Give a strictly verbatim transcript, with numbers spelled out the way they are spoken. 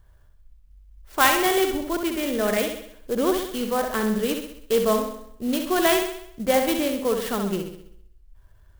ফাইনালে ভূপতিদের লড়াই রুশ ইভর আন্দ্রিভ এবং নিকোলাই ড্যাভিডেঙ্কোর সঙ্গে।